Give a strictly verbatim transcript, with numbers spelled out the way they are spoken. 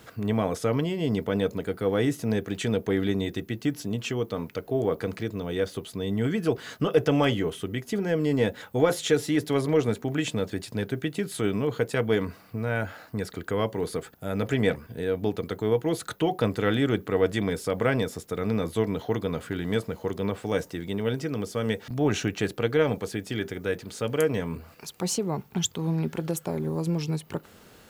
немало сомнений, непонятно, какова истинная причина появления этой петиции. Ничего там такого конкретного я, собственно, и не увидел. Но это мое субъективное мнение. У вас сейчас есть возможность публично ответить на эту петицию, ну, хотя бы на несколько вопросов. Например, был там такой вопрос: кто контролирует проводимые собрания со стороны надзорных органов или местных органов власти? Евгения Валентиновна, мы с вами большую часть программы посвятили тогда этим собраниям. Спасибо, что вы мне предоставили возможность